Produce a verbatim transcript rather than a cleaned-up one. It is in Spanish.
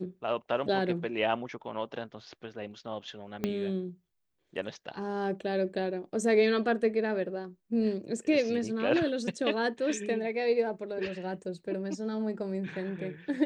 La adoptaron porque Claro. peleaba mucho con otra, entonces pues la dimos una adopción a una amiga. Mm. Ya no está. Ah, claro, claro. O sea que hay una parte que era verdad. Mm, Es Eh, que me Sí, sonaba lo claro. de los ocho gatos, tendría que haber ido a por lo de los gatos, pero me sonaba muy convincente.